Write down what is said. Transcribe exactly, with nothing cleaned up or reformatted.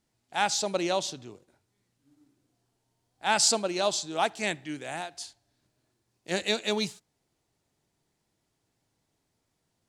Ask somebody else to do it. Ask somebody else to do it. I can't do that. And, and, and we